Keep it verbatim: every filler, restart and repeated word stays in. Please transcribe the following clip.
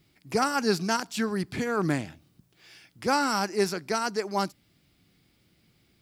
God is not your repairman. God is a God that wants